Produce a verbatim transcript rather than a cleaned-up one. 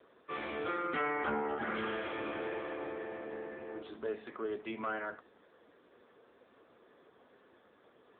which is basically a D minor.